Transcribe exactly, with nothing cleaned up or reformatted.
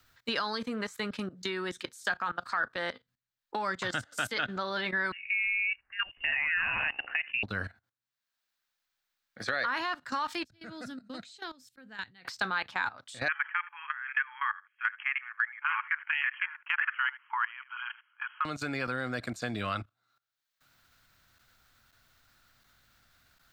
The only thing this thing can do is get stuck on the carpet or just sit in the living room. That's right. I have coffee tables and bookshelves for that next to my couch. Yeah. Someone's in the other room they can send you on.